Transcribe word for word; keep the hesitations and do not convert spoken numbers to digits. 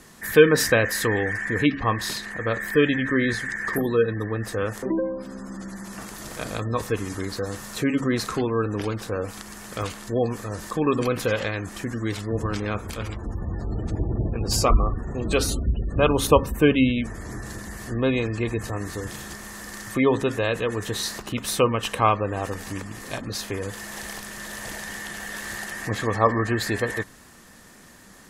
thermostats or your heat pumps about thirty degrees cooler in the winter, uh, not thirty degrees, uh, two degrees cooler in the winter, uh, warm, uh, cooler in the winter and two degrees warmer in the uh, in the summer. We'll just that will stop thirty million gigatons of. If we all did that, it would just keep so much carbon out of the atmosphere, which will help reduce the effect of